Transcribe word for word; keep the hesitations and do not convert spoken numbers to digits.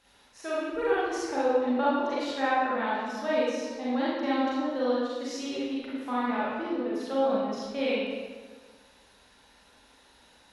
So he put on his coat and buckled a strap around his waist and went down to the village to see if he could find out who had stolen his pig.